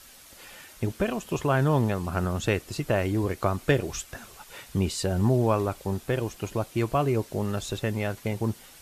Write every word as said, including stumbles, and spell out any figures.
Niin perustuslain ongelmahan on se, että sitä ei juurikaan perustella missään muualla kuin perustuslakivaliokunnassa sen jälkeen, kun